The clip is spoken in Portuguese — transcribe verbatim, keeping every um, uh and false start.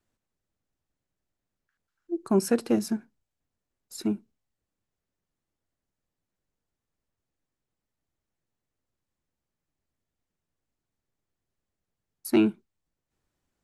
Com certeza, sim. Sim.